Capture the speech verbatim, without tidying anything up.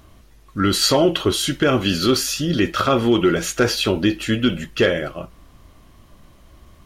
Le centre supervise aussi les travaux de la station d'études du Caire.